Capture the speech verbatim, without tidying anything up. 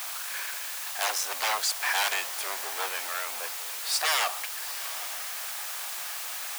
as the ghost padded through the living room. It stopped